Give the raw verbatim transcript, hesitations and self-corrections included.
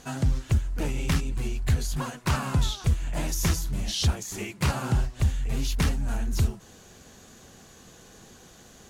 an, Baby, küss mein Arsch. Es ist mir scheißegal, ich bin ein Super.